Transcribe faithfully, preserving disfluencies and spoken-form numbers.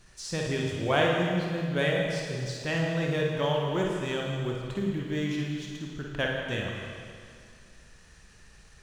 sent his wagons in advance, and Stanley had gone with them with two divisions to protect them.